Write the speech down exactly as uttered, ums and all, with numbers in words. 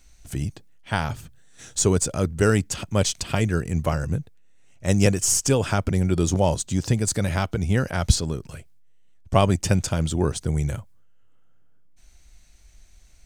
feet, half. So it's a very t- much tighter environment, and yet it's still happening under those walls. Do you think it's going to happen here? Absolutely. Probably ten times worse than we know.